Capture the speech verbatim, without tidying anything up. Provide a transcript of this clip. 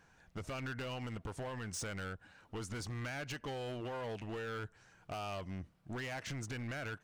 the Thunderdome and the Performance Center was this magical world where um, reactions didn't matter.